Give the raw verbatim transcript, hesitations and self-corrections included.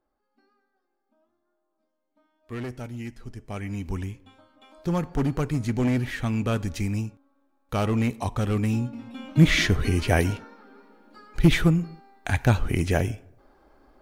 প্রলেতারিয়েত হতে পারিনি বলে তোমার পরিপাটি জীবনের সংবাদ জেনে কারণে অকারণেই নিঃস্ব হয়ে যাই, ভীষণ একা হয়ে যাই।